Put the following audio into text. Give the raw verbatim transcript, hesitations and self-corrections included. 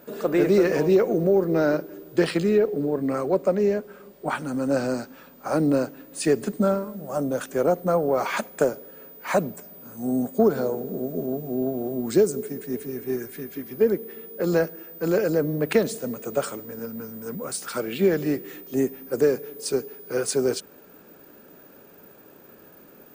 هذه هذه امورنا داخليه، امورنا وطنيه، واحنا معناها عندنا سيادتنا وعندنا اختياراتنا، وحتى حد ونقولها وجازم في في في في في, في, في ذلك الا الا ما كانش ثم تدخل من من المؤسسات الخارجيه ل هذا